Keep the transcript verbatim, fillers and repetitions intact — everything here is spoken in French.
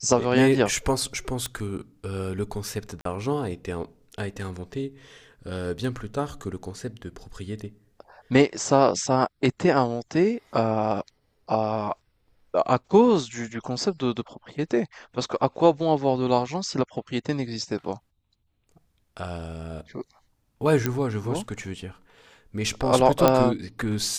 Ça veut Mais, rien mais dire. je pense, je pense que euh, le concept d'argent a été, in- a été inventé euh, bien plus tard que le concept de propriété. Mais ça, ça a été inventé à, à, à cause du, du concept de, de propriété. Parce que à quoi bon avoir de l'argent si la propriété n'existait pas? Euh, Tu vois? ouais, je vois, je Tu vois ce vois. que tu veux dire. Mais je pense Alors, plutôt euh, que, que